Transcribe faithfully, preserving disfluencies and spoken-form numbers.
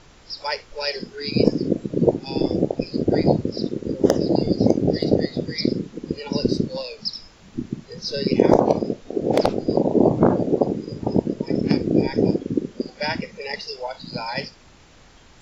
Spike Glider Breeze. Um, breeze, breeze, breeze, breeze, and then it'll explode. And so you have to like have backup. On the back, it can actually watch his eyes.